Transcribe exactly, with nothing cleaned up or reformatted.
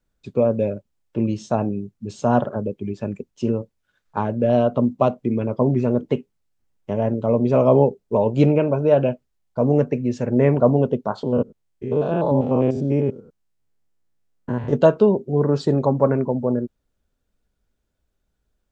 Situ ada tulisan besar, ada tulisan kecil, ada tempat di mana kamu bisa ngetik, ya kan? Kalau misal kamu login kan pasti ada, kamu ngetik username, kamu ngetik password. Ya, nah, kita tuh ngurusin komponen-komponen